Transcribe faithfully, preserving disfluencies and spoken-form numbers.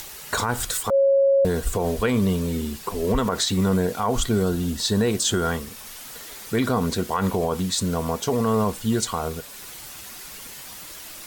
Kræftfremkaldende forurening i coronavaccinerne afsløret i senatshøring. Velkommen til Brandgård Avisen nummer to hundrede og fireogtredive.